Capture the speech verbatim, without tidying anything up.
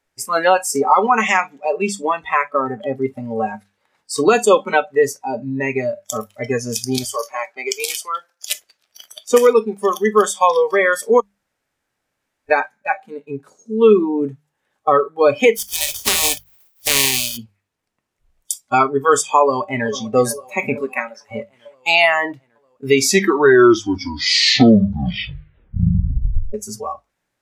So let's see. I want to have at least one pack art of everything left. So let's open up this uh, Mega, or I guess this Venusaur pack, Mega Venusaur. So we're looking for reverse holo rares, or that that can include, or well, hits that include a uh, reverse holo energy. Those technically count as a hit. And the secret rares, which are so good, hits as well.